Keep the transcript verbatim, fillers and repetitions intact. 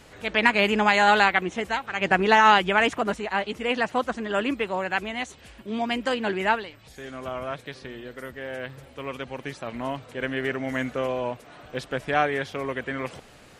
Qué pena que Eri no me haya dado la camiseta para que también la llevarais cuando hicierais las fotos en el Olímpico, porque también es un momento inolvidable. Sí, no, la verdad es que sí. Yo creo que todos los deportistas, ¿no?, quieren vivir un momento especial y eso es lo que tienen los